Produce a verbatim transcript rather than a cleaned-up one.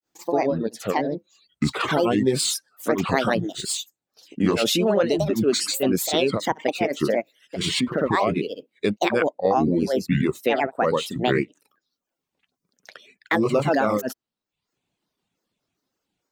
full in return is kindness for kindness. You know, she wanted to extend the same type of character that she provided, and that will always be a fair question to make. I love how God